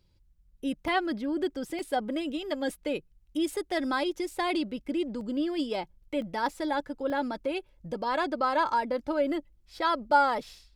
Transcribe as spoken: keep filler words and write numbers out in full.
इत्थै मजूद तुसें सभनें गी नमस्ते। इस तरमाही च साढ़ी बिक्करी दुगनी होई ऐ ते दस लक्ख कोला मते दुबारा दुबारा आर्डर थ्होए न। शाबाश!